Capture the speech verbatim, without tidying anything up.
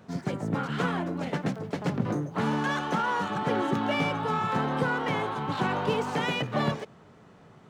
takes my heart away.